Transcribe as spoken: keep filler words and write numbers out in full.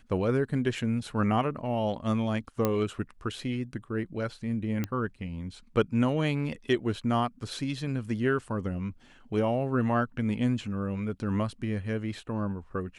The weather conditions were not at all unlike those which precede the great West Indian hurricanes, but knowing it was not the season of the year for them, we all remarked in the engine room that there must be a heavy storm approaching.